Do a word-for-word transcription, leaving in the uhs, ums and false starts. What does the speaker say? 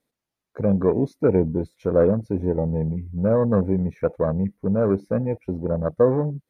Kręgouste ryby, strzelające zielonymi, neonowymi światłami, płynęły sennie przez granatową